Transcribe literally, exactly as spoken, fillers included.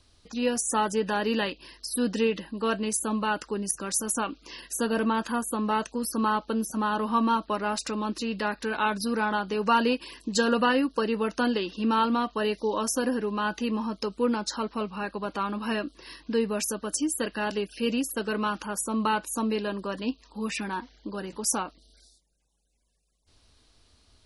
क्षेत्रीय साझेदारीलाई सुदृढ़ गर्ने संवादको निष्कर्ष छ। सगरमाथा संवादको समापन समारोहमा परराष्ट्र मन्त्री डाक्टर आर्जू राणा देउवाले जलवायु परिवर्तनले हिमालमा परेको असरहरूमाथि महत्वपूर्ण छलफल भएको बताउनुभयो। दुई वर्षपछि सरकारले फेरि सगरमाथा संवाद सम्मेलन गर्ने घोषणा गरेको छ।